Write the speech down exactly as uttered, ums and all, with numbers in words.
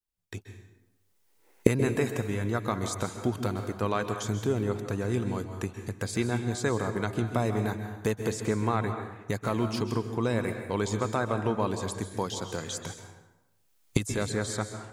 Ennen tehtävien jakamista puhtaanapitolaitoksen työnjohtaja ilmoitti, että sinä ja seuraavinakin päivinä Peppe Skemmari ja Caluccio Brucculeri olisivat aivan luvallisesti poissa töistä. Itse asiassa